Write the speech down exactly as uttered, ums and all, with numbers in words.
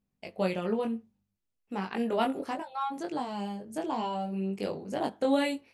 tại quầy đó luôn. Mà ăn đồ ăn cũng khá là ngon, rất là rất là, ừm, kiểu, rất là tươi.